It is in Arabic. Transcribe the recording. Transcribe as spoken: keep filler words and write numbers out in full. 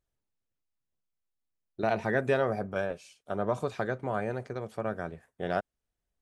لا، الحاجات دي انا ما بحبهاش. انا باخد حاجات معينه كده بتفرج عليها يعني.